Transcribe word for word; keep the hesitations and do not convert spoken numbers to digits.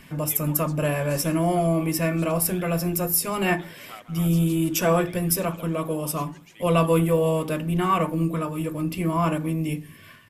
abbastanza breve, se no mi sembra, ho sempre la sensazione di, cioè ho il pensiero a quella cosa, o la voglio terminare o comunque la voglio continuare, quindi